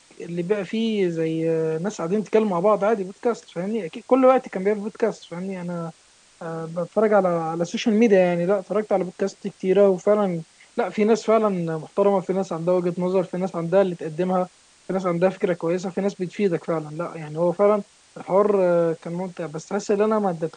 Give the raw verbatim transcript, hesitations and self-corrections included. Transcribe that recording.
اللي بقى فيه زي ناس قاعدين يتكلموا مع بعض عادي، بودكاست فاهمني. اكيد كل وقت كان بيعمل بودكاست فاهمني. انا آه، بتفرج على على السوشيال ميديا يعني، لا اتفرجت على بودكاست كتيرة وفعلا لا، في ناس فعلا محترمة، في ناس عندها وجهة نظر، في ناس عندها اللي تقدمها، في ناس عندها فكرة كويسة، في ناس بتفيدك فعلا. لا يعني هو فعلا الحوار آه، كان ممتع، بس حاسس ان انا ما اديت